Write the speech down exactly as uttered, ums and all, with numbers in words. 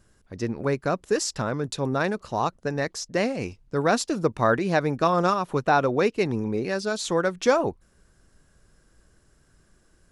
I didn't wake up this time until nine o'clock the next day, the rest of the party having gone off without awakening me as a sort of joke.